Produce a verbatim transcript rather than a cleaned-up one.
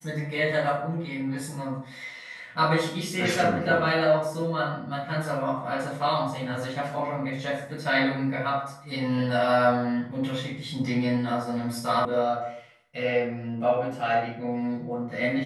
mit dem Geld halt auch umgehen müssen. Und, aber ich, ich sehe es halt mittlerweile auch so, man, man kann es aber auch als Erfahrung sehen. Also ich habe auch schon Geschäftsbeteiligungen gehabt in ähm, unterschiedlichen Dingen, also in einem Startup, ähm, Baubeteiligung und ähnliches.